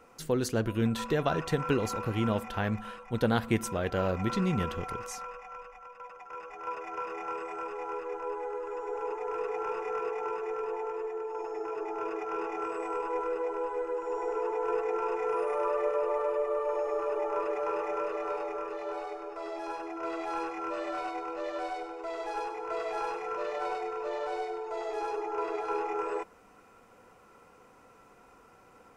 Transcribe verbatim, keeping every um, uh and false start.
volles Labyrinth, der Waldtempel aus Ocarina of Time und danach geht's weiter mit den Ninja Turtles.